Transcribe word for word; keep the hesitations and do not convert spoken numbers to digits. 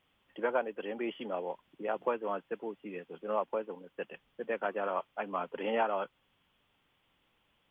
ဒီဘက်ကနေသတင်းပေးရှိမှာပေါ့ဒီအဖွဲဆောင်စစ်ဖို့ရှိတယ်ဆိုကျွန်တော်အဖွဲဆောင်နဲ့စစ်တယ်စစ်တဲ့ခါကျတော့အဲ့မှာသတင်းရတော့